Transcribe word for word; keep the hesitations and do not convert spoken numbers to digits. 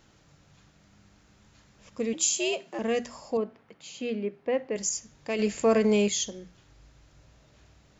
включи ред хот чили пеперс калифорникейшн